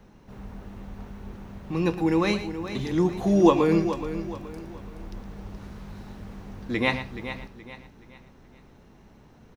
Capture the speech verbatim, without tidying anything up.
มึงกับกูนะเว้ยไอ้ลูกคู่อ่ะมึงหรือไงหรือไงหรือไง